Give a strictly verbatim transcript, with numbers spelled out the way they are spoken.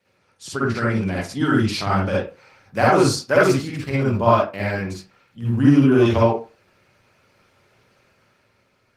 spring training the next year each time. But that was that was a huge pain in the butt, and you really, really hope